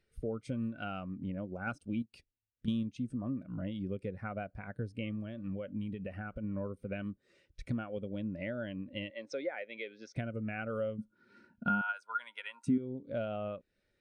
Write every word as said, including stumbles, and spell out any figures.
fortune, um, you know, last week being chief among them, right? You look at how that Packers game went and what needed to happen in order for them to come out with a win there. And, and, and so, yeah, I think it was just kind of a matter of, uh, as we're going to get into, uh,